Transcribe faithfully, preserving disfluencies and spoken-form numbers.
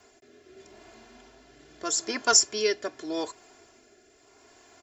поспи поспи это плохо